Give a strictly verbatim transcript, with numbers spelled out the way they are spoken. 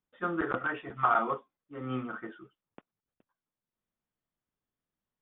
de los Reyes Magos y el Niño Jesús.